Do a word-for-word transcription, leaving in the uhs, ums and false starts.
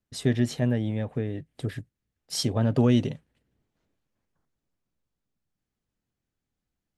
薛之谦的音乐会就是喜欢的多一点。